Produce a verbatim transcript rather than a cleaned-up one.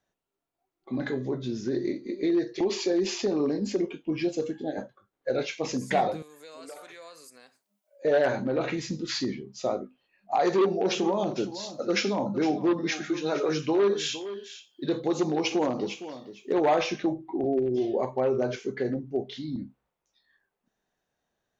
Como é que eu vou dizer? Ele trouxe a excelência do que podia ser feito na época. Era tipo assim, Sim, cara... do Velozes e Furiosos, né? É, melhor que isso impossível, sabe? Aí veio o Most Wanted. Acho não, veio o Bicho Bicho de dois e depois o Most Wanted. Eu acho que o, o, a qualidade foi caindo um pouquinho